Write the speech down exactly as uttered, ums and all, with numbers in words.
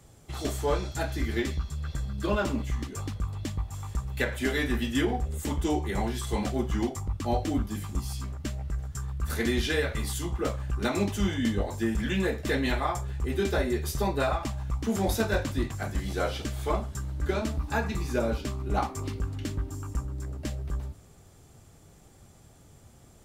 microphone intégré dans la monture. Capturer des vidéos, photos et enregistrements audio en haute définition. Très légère et souple, la monture des lunettes caméra est de taille standard, pouvant s'adapter à des visages fins comme à des visages larges.